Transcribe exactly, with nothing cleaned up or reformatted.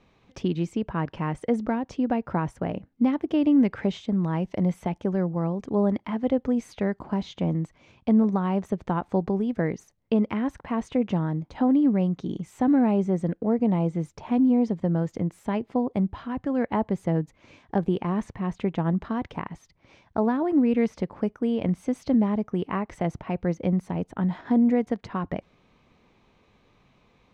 T G C Podcast is brought to you by Crossway. Navigating the Christian life in a secular world will inevitably stir questions in the lives of thoughtful believers. In Ask Pastor John, Tony Reinke summarizes and organizes ten years of the most insightful and popular episodes of the Ask Pastor John podcast, allowing readers to quickly and systematically access Piper's insights on hundreds of topics.